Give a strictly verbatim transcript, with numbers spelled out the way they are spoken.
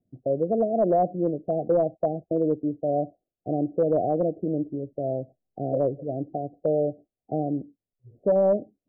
So there's a lot of love for you in the chat. They are fascinated with you, Sarah, and I'm sure they're all going to tune into your show uh, right here on Talk Soul. Um, Sarah,